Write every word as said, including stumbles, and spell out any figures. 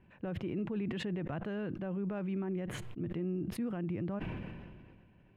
läuft die innenpolitische Debatte darüber, wie man jetzt mit den Syrern, die in Deutschland